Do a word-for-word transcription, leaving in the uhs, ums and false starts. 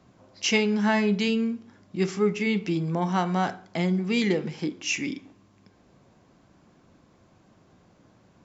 Chiang Hai Ding Zulkifli Bin Mohamed and William H Read